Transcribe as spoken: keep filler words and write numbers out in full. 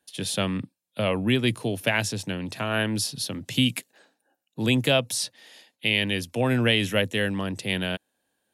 It's just some uh, really cool fastest known times, some peak link ups, and is born and raised right there in Montana.